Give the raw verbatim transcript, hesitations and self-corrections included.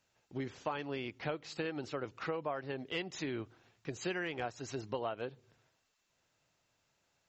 we've finally coaxed him and sort of crowbarred him into considering us as his beloved.